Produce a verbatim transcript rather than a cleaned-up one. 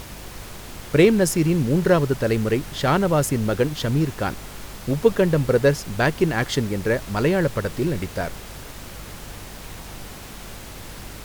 Frame நசீரின் மூன்றாவது தலைமுறை ஷானவாஸின் மகன் Sameer Khan, Uppukandam brothers back in action என்ற மலையாள படத்தில் நடித்தார்.